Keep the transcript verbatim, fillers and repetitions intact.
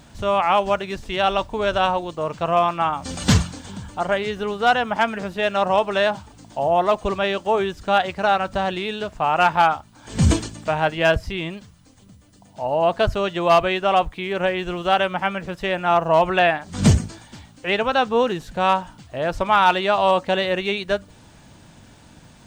soo caawa dhageystayaal kuweeda ugu door karoona ra'iisul wasaare maxamed xuseen rooble oo la kulmay qoyska ikraana tahliil faaraxa fahad yaasiin oo ka soo jawaabay dalabkii ra'iisul wasaare maxamed xuseen rooble ciidamada booliska ee Soomaaliya oo kala eriyay dad